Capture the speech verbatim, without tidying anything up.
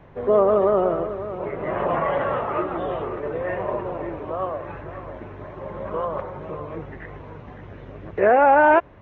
يا